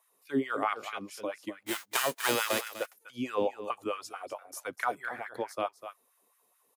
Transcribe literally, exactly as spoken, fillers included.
through your options, like you, you don't really like the feel of those adults. They've got your hackles up.